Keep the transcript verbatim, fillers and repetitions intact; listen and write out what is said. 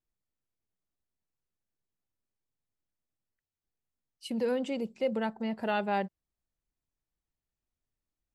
Şimdi öncelikle bırakmaya karar verdim.